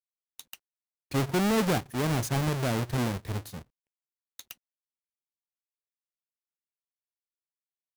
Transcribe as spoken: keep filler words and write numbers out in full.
tekun Niger yana samar da wutar lantarki.